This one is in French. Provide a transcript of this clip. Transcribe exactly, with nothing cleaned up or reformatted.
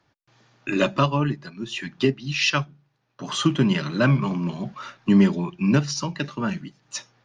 La parole est à Monsieur Gaby Charroux, pour soutenir l'amendement numéro neuf cent quatre-vingt-huit.